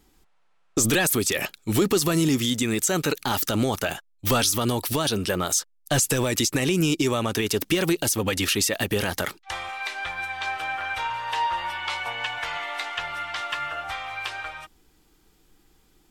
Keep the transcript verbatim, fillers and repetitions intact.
Здравствуйте! Вы позвонили в единый центр «Автомото». Ваш звонок важен для нас. Оставайтесь на линии, и вам ответит первый освободившийся оператор.